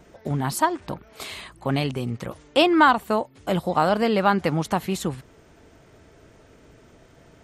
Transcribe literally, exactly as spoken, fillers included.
un asalto con él dentro. En marzo, el jugador del Levante, Mustafi, sufrió